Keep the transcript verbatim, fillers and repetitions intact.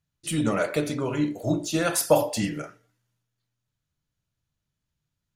Elle se situe dans la catégorie routière sportive.